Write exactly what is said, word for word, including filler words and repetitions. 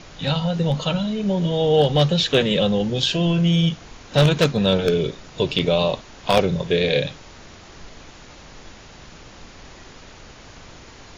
いやー、でも辛いものを、まあ確かに、あの、無性に食べたくなる時があるので、